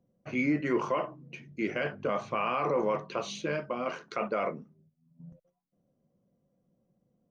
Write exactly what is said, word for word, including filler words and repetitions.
Hyd yw chot, ei het a pha'r o fordasau bach cadarn.